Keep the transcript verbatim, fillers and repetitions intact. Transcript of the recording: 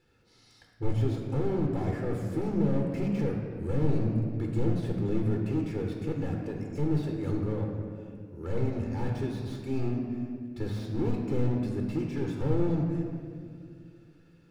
which is owned by her female teacher. Rain begins to believe her teacher has kidnapped an innocent young girl. Rain hatches a scheme to sneak into the teacher's home